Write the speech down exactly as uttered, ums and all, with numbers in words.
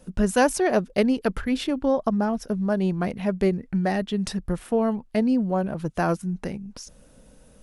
The possessor of any appreciable amount of money might have been imagined to perform any one of a thousand things.